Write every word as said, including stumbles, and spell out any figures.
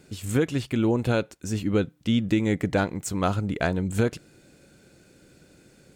sich wirklich gelohnt hat, sich über die Dinge Gedanken zu machen, die einem wirklich